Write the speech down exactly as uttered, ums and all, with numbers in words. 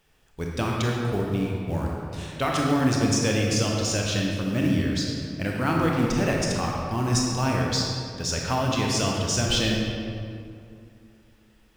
with Doctor Courtney Warren. Doctor Warren has been studying self-deception for many years, and her groundbreaking TEDx talk, Honest Liars, The Psychology of Self-Deception,